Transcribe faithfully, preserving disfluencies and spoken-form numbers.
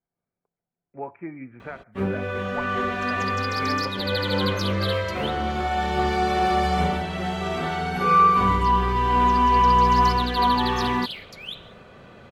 Well, Q, you just have to do that in one year at a time.